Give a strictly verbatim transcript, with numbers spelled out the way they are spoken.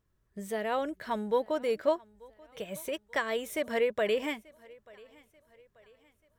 ज़रा उन खम्भों को देखो, कैसे काई से भरे पड़े हैं।